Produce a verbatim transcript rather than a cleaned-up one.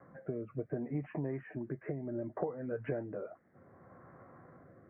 factors within each nation became an important agenda.